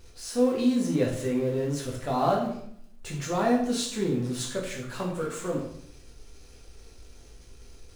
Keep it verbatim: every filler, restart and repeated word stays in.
So easy a thing it is with God to dry up the streams of Scripture comfort from.